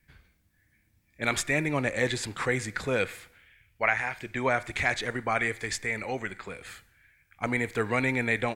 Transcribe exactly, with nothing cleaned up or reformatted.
and I'm standing on the edge of some crazy cliff, what I have to do, I have to catch everybody if they stand over the cliff. I mean, if they're running and they don't